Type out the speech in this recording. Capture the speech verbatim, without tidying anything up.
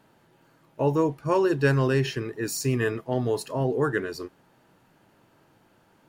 Although polyadenylation is seen in almost all organisms.